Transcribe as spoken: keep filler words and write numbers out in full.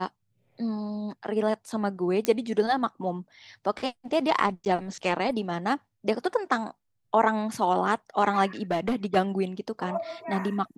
mm, relate sama gue. Jadi judulnya Makmum. Pokoknya intinya dia ada jump scare-nya di mana dia tuh tentang orang sholat, orang lagi ibadah digangguin gitu kan. Nah di Makmum